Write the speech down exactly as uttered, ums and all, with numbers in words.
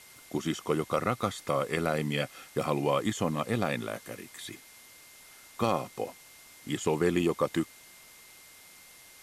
Kusisko, joka rakastaa eläimiä ja haluaa isona eläinlääkäriksi. Kaapo, isoveli, joka tykkää